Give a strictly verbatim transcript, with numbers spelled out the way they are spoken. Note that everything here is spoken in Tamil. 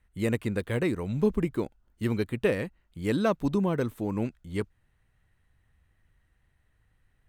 எனக்கு இந்த கடை ரொம்ப பிடிக்கும். இவங்க கிட்ட எல்லா புது மாடல் ஃபோனும் எப்